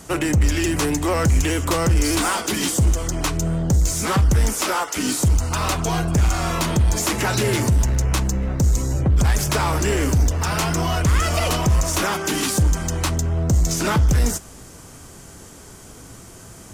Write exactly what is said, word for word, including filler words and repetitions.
No, they believe in God, they call it snappy soup. Snapping snappy soup. I want down. Sikale. Lifestyle new. I want down. Snappy soup. Snapping.